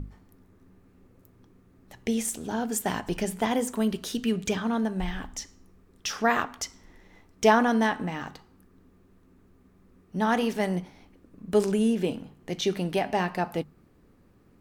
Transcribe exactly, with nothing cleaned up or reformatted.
The beast loves that because that is going to keep you down on the mat, trapped down on that mat, not even believing that you can get back up, that